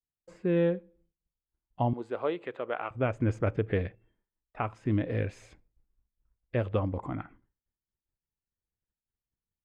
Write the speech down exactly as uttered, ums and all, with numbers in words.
آموزه های کتاب اقدس نسبت به تقسیم ارث اقدام بکنن.